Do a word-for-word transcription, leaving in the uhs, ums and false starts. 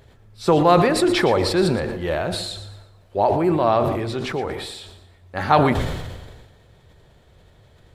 So love is a choice, isn't it? Yes. What we love is a choice. Now, how we